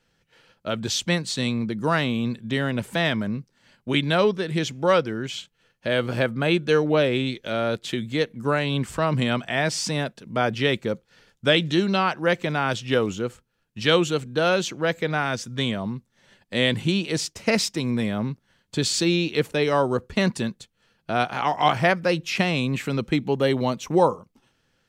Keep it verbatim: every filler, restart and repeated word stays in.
of dispensing the grain during a famine. We know that his brothers have, have made their way uh, to get grain from him as sent by Jacob. They do not recognize Joseph. Joseph does recognize them, and he is testing them to see if they are repentant uh, or, or have they changed from the people they once were.